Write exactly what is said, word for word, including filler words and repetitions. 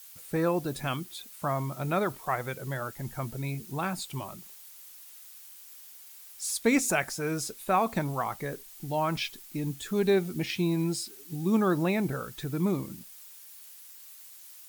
failed attempt from another private American company last month. SpaceX's Falcon rocket launched Intuitive Machines' lunar lander to the moon.